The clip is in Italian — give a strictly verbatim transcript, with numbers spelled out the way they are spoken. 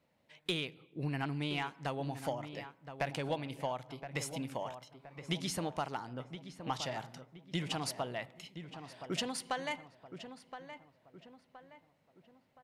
e una nanomea da uomo forte, perché uomini forti, destini forti. Di chi stiamo parlando? Ma certo, di Luciano Spalletti. Luciano Spalletti. Luciano Spalletti. Luciano Spalletti.